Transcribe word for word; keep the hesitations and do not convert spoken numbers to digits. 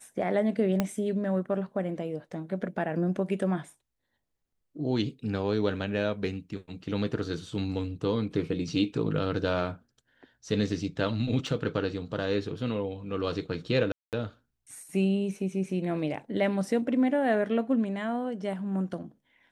Ya el año que viene sí me voy por los cuarenta y dos. Tengo que prepararme un poquito más. Uy, no, de igual manera, veintiún kilómetros, eso es un montón, te felicito, la verdad, se necesita mucha preparación para eso, eso no, no lo hace cualquiera, la verdad. Sí, sí, sí, sí, no, mira, la emoción primero de haberlo culminado ya es un montón.